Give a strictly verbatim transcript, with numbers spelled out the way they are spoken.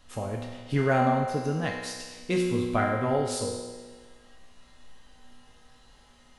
fight, he ran on to the next. It was barred also.